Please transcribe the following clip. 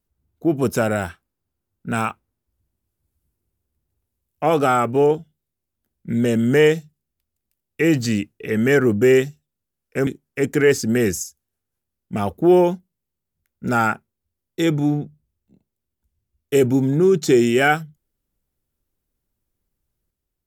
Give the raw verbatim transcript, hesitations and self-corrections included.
kwupụtara na ọ ga-abụ mmemme eji emerube ekeresimesi ma kwuo na ebu ebumnuche ya